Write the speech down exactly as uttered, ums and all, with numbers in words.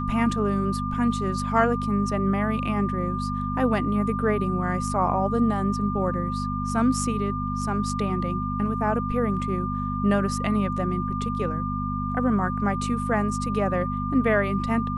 pantaloons, punches, harlequins, and merry andrews, I went near the grating where I saw all the nuns and boarders, some seated, some standing, and without appearing to notice any of them in particular, I remarked my two friends together and very intent